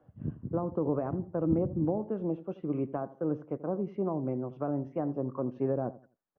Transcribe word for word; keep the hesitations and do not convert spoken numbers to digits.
L'autogovern permet moltes més possibilitats de les que tradicionalment els valencians hem considerat.